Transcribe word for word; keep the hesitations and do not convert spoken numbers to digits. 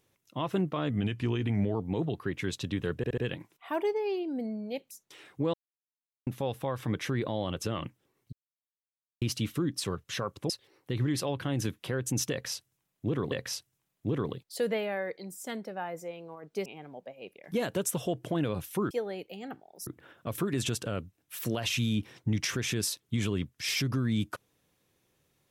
often by manipulating more mobile creatures to do their bidding. How do they manipulate? Well, it can fall far from a tree all on its own. Tasty fruits or sharp thorns. They can produce all kinds of carrots and sticks. Literally. Sticks. Literally. So they are incentivizing or dis animal behavior. Yeah, that's the whole point of a fruit. Manipulate animals. A fruit is just a fleshy, nutritious, usually sugary